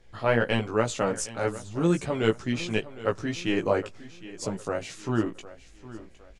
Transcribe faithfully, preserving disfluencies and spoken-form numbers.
higher end restaurants, I've really come to appreciate appreciate like some fresh fruit.